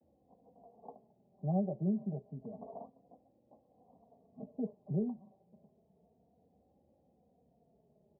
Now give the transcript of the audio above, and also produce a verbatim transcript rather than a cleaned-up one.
なんか電気がついてます。電気